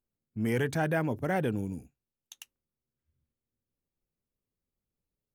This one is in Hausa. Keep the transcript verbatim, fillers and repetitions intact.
Mairo ta dama fura da nono.